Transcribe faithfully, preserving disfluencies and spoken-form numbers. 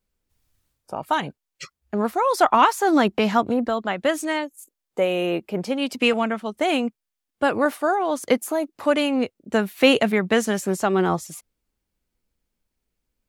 It's all fine. And referrals are awesome. Like, they help me build my business. They continue to be a wonderful thing. But referrals, it's like putting the fate of your business in someone else's.